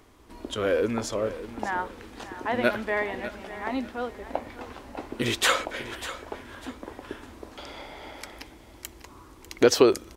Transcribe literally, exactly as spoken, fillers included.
Do I end this hard? No. I think no. I'm very entertaining. I need toilet paper. You need toilet paper. That's what...